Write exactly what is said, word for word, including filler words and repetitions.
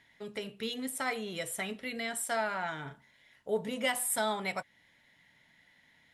Um tempinho e saía, sempre nessa obrigação, né? Com